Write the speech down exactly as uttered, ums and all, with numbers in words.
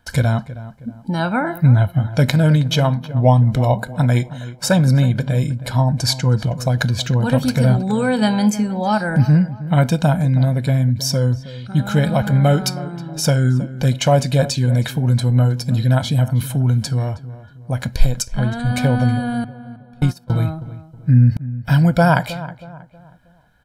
to get out. Never? Never. They can only jump one block, and they, same as me, but they can't destroy blocks. I could destroy blocks to get out. What if you could lure them into the water? Mm-hmm. I did that in another game. So you create like a moat, so they try to get to you and they fall into a moat, and you can actually have them fall into a like a pit where you can kill them peacefully. Mm. And we're back.